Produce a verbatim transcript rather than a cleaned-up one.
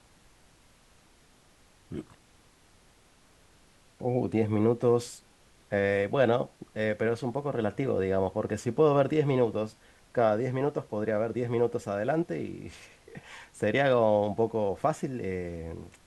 Uh, diez minutos. Eh, bueno, eh, pero es un poco relativo, digamos, porque si puedo ver diez minutos, cada diez minutos podría ver diez minutos adelante y sería como un poco fácil. Eh,